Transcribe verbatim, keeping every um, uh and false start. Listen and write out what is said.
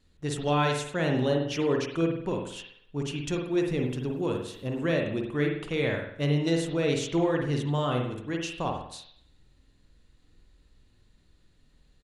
This wise friend lent George good books, which he took with him to the woods and read with great care, and in this way stored his mind with rich thoughts.